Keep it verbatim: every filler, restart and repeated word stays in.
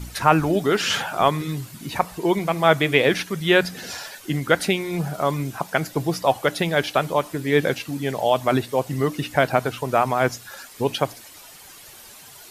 total logisch. Ähm, ich habe irgendwann mal B W L studiert in Göttingen, ähm, habe ganz bewusst auch Göttingen als Standort gewählt, als Studienort, weil ich dort die Möglichkeit hatte, schon damals Wirtschafts